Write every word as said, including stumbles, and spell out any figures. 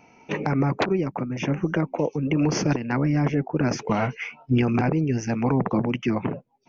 Amakuru yakomeje avuga ko undi musore nawe yaje kuraswa nyuma binyuze muri ubwo buryo